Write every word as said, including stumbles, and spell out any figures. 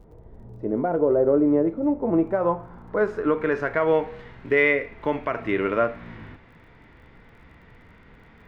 Sin embargo, la aerolínea dijo en un comunicado, pues lo que les acabo de compartir, ¿verdad?